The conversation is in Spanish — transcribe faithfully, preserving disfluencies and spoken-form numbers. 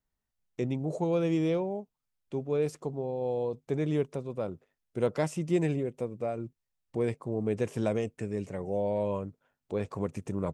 En ningún juego de video tú puedes como tener libertad total, pero acá sí tienes libertad total. Puedes como meterte en la mente del dragón, puedes convertirte en una